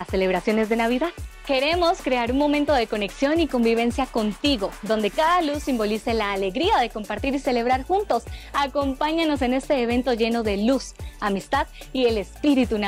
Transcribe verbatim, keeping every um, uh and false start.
las celebraciones de Navidad. Queremos crear un momento de conexión y convivencia contigo, donde cada luz simbolice la alegría de compartir y celebrar juntos. Acompáñanos en este evento lleno de luz, amistad y el espíritu navideño.